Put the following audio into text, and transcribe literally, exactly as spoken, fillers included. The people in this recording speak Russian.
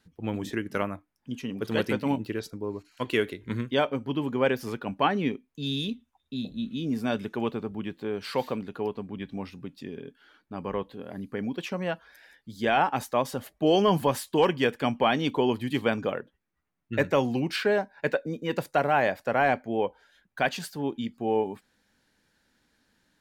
по-моему, у Сереги Тарана. Ничего не буду Поэтому сказать, это поэтому... интересно было бы. Окей, окей. Угу. Я буду выговариваться за компанию и, и, и, и, не знаю, для кого-то это будет шоком, для кого-то будет, может быть, наоборот, они поймут, о чем я. Я остался в полном восторге от компании Call of Duty Vanguard. Mm-hmm. Это лучшая, это, это вторая, вторая по качеству и по